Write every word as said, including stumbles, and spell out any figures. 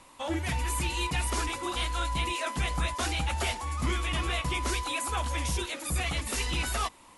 We rep the city, that's when it will end on any event. We're on it again. Moving and making quickly, it's nothing. Shooting for certain city, it's not.